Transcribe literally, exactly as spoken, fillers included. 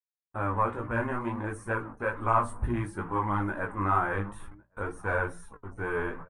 Uh, Walter Benjamin is that, that last piece, A Woman at Night, uh, says the